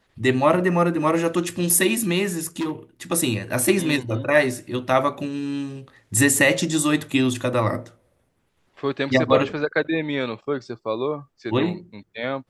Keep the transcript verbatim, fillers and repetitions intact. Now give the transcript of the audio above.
Demora, demora, demora. Eu já tô, tipo, uns seis meses que eu. Tipo assim, há seis meses Uhum. atrás, eu tava com dezessete, dezoito quilos de cada lado. Foi o tempo E que você parou agora. de fazer academia, não foi que você falou? Você deu Oi? um, um tempo.